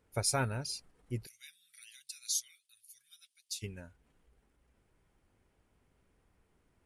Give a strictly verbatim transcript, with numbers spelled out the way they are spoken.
Façanes hi trobem un rellotge de sol en forma de petxina.